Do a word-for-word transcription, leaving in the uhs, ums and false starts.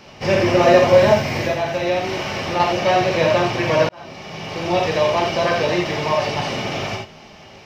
Di wilayah Koya tidak ada yang melakukan kegiatan peribadatan, semua dilakukan secara daring di rumah masing-masing.